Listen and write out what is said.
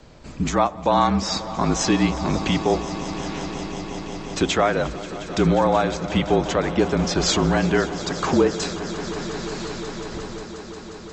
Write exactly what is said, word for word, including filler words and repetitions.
drop bombs on the city, on the people, to try to demoralize the people, try to get them to surrender, to quit.